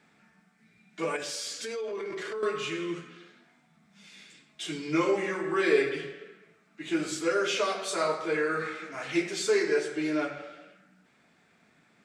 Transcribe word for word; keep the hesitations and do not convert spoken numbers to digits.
But I still would encourage you to know your rig, because there are shops out there, and I hate to say this, being a